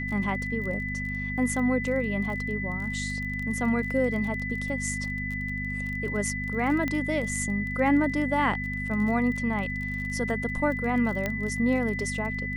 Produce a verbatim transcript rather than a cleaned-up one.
and had to be whipped, and some were dirty and had to be washed, and some were good and had to be kissed. It was, "Grandma do this," and "Grandma do that," from morning to night, so that the poor grandmother was nearly distracted.